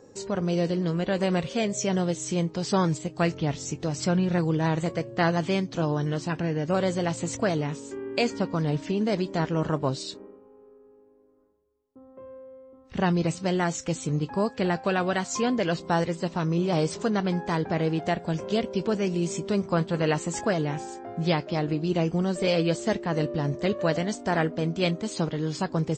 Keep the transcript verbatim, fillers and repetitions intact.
por medio del número de emergencia nueve once. Cualquier situación irregular detectada dentro o en los alrededores de las escuelas, esto con el fin de evitar los robos. Ramírez Velázquez indicó que la colaboración de los padres de familia es fundamental para evitar cualquier tipo de ilícito en contra de las escuelas, ya que al vivir algunos de ellos cerca del plantel pueden estar al pendiente sobre los acontecimientos.